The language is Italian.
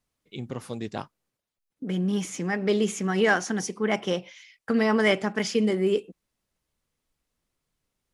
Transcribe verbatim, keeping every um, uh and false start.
in profondità. Benissimo, è bellissimo. Io sono sicura che, come abbiamo detto, a prescindere di